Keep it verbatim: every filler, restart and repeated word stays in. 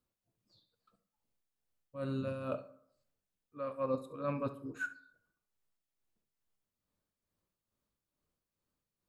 ولا؟ لا غلط، أولان باتور.